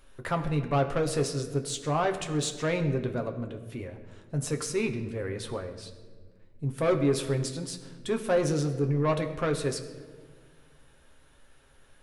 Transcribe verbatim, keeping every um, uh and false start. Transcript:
accompanied by processes that strive to restrain the development of fear and succeed in various ways. In phobias, for instance, two phases of the neurotic process